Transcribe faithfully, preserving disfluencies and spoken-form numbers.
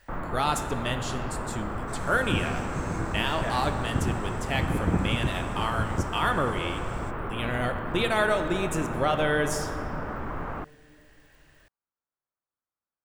Cross dimensions to Eternia, now yeah. augmented with tech from Man-at-Arms Armory. Leonardo, Leonardo leads his brothers